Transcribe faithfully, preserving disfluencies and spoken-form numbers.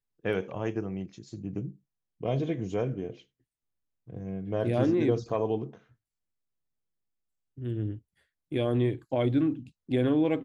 Evet, Aydın'ın ilçesi Didim. Bence de güzel bir yer. Ee, merkezi Yani biraz kalabalık. hmm, yani Aydın genel olarak